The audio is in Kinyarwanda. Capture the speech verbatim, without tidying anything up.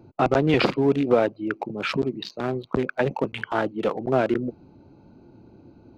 abanyeshuri bagiye ku mashuri bisanzwe ariko ntihagira umwarimu